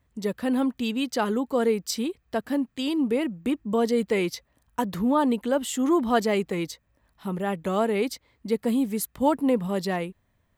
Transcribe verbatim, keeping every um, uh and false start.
जखन हम टीवी चालू करैत छी तखन तीन बेर बीप बजैत अछि आ धुआँ निकलब शुरू भऽ जाइत अछि। हमरा डर अछि जे कहीं विस्फोट ने भऽ जाय।